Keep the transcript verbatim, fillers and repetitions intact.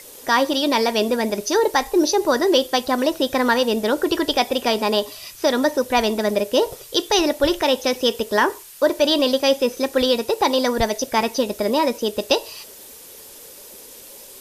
காய்கறியும் நல்லா வெந்து வந்துருச்சு. ஒரு பத்து நிமிஷம் போதும், வெயிட் வைக்காமலே சீக்கிரமாகவே வெந்துடும். குட்டி குட்டி கத்திரிக்காய் தானே, ஸோ ரொம்ப சூப்பராக வெந்து வந்திருக்கு. இப்போ இதில் புளி கரைச்சல் சேர்த்துக்கலாம். ஒரு பெரிய நெல்லிக்காய் சைஸில் புளி எடுத்து தண்ணியில் ஊற வச்சு கரைச்சி எடுத்துருந்தேன், அதை சேர்த்துட்டு